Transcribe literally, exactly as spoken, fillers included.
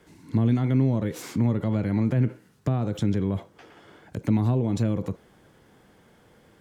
Mä olin aika nuori, nuori kaveri ja mä olin tehnyt päätöksen silloin, että mä haluan seurata